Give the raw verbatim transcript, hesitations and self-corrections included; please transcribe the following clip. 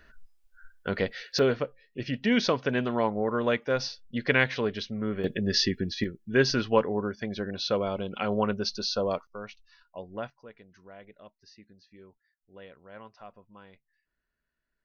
Okay, so if if you do something in the wrong order like this, you can actually just move it in this sequence view. This is what order things are going to sew out in. I wanted this to sew out first. I'll left click and drag it up the sequence view, lay it right on top of my